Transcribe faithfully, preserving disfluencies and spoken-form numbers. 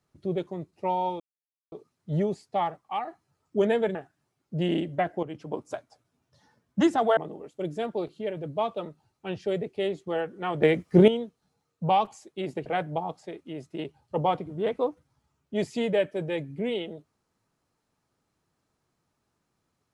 to the control U star R whenever the backward reachable set. These are maneuvers. For example, here at the bottom, I'm showing the case where now the green box is the red box is the robotic vehicle. You see that the green